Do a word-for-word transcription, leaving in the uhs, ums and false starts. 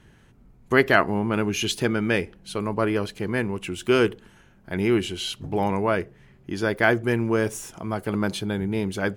breakout room, and it was just him and me. So nobody else came in, which was good. And he was just blown away. He's like, I've been with, I'm not going to mention any names, I've